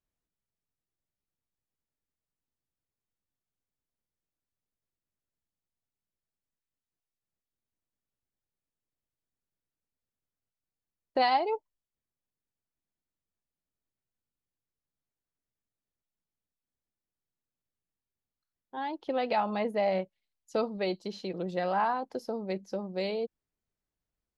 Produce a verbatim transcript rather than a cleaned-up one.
Sério? Ai, que legal, mas é sorvete estilo gelato, sorvete, sorvete.